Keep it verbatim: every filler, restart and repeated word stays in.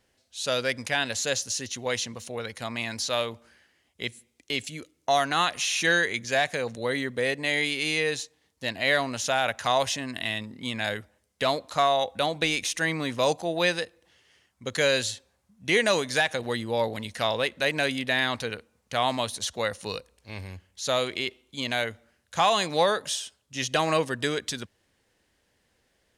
so they can kind of assess the situation before they come in. So if if you are not sure exactly of where your bedding area is, then err on the side of caution, and you know don't call, don't be extremely vocal with it, because deer know exactly where you are when you call. They they know you down to the, to almost a square foot. Mm-hmm. So it you know calling works, just don't overdo it to the